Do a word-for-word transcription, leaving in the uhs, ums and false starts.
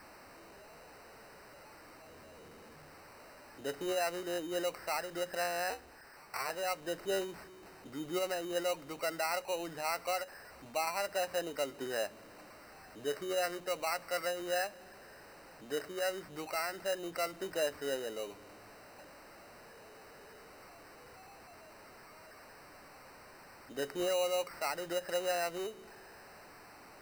देखिए अभी ये लोग साड़ी देख रहे हैं, आगे आप देखिए इस वीडियो में ये लोग दुकानदार को उलझाकर बाहर कैसे निकलती है। देखिए अभी तो बात कर रही है, देखिए अब इस दुकान से निकलती कैसे है ये लोग। देखिए वो लोग साड़ी देख रही है अभी,